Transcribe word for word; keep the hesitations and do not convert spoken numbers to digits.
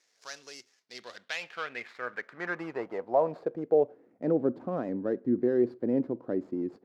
friendly neighborhood banker, and they served the community. They gave loans to people. And over time, right, through various financial crises,